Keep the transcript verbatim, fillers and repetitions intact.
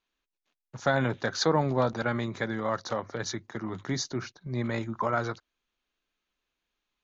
A felnőttek szorongva, de reménykedő arccal veszik körül Krisztust, némelyikük alázatos.